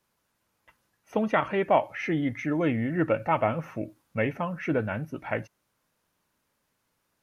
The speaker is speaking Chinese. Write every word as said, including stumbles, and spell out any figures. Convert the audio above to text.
松下黑豹是一支位于日本大阪府枚方市的男子排球